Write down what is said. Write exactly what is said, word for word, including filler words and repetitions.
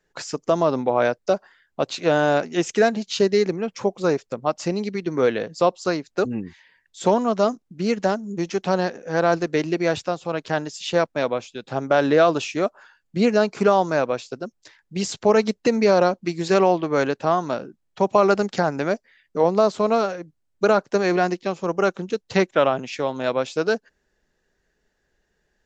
kısıtlamadım bu hayatta. Aç, e, eskiden hiç şey değildim biliyor musun? Çok zayıftım. Hat senin gibiydim böyle. Zap zayıftım. Hmm. Sonradan birden vücut hani herhalde belli bir yaştan sonra kendisi şey yapmaya başlıyor. Tembelliğe alışıyor. Birden kilo almaya başladım. Bir spora gittim bir ara. Bir güzel oldu böyle, tamam mı? Toparladım kendimi. Ve ondan sonra bıraktım. Evlendikten sonra bırakınca tekrar aynı şey olmaya başladı.